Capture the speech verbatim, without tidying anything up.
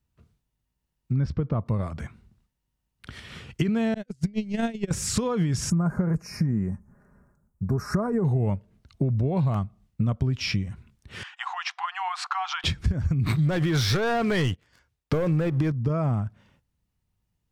Не спита поради. І не зміняє совість на харчі, душа його у Бога на плечі. І хоч про нього скажуть навіжений, то не біда.